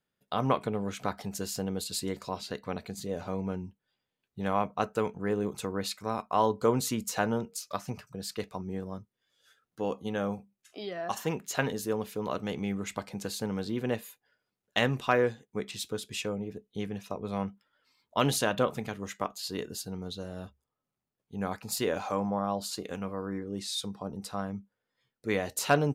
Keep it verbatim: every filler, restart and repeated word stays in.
I'm not going to rush back into cinemas to see a classic when I can see it at home, and you know, I, I don't really want to risk that. I'll go and see Tenet. I think I'm going to skip on Mulan, but you know, yeah, I think Tenet is the only film that would make me rush back into cinemas, even if Empire, which is supposed to be shown, even even if that was on. Honestly, I don't think I'd rush back to see it at the cinemas. Uh, you know, I can see it at home, or I'll see it another re-release at some point in time. But yeah, Tenet,